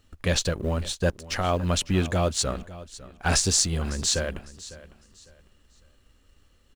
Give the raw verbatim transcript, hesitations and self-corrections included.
guessed at once that the child must be his godson, asked to see him, and said,